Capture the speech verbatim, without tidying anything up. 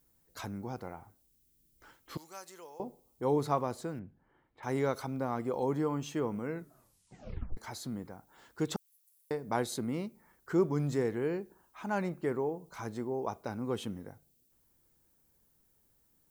간구하더라. 두 가지로 여호사밧은 자기가 감당하기 어려운 시험을 갔습니다. 그 첫 번째 말씀이 그 문제를 하나님께로 가지고 왔다는 것입니다.